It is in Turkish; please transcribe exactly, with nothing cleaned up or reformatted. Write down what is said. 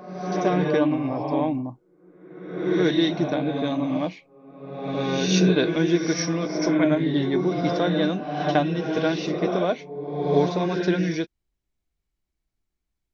İki tane planım var, tamam mı? Böyle iki tane planım var. Şimdi öncelikle şunu çok önemli bilgi bu. İtalya'nın kendi tren şirketi var. Ortalama tren ücreti